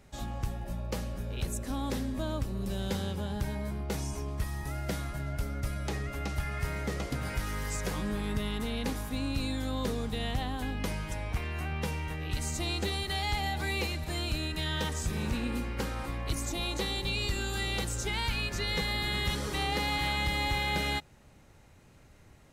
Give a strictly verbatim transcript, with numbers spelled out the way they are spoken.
It's calling both of us. Stronger than any fear or doubt. It's changing everything I see. It's changing you, it's changing me.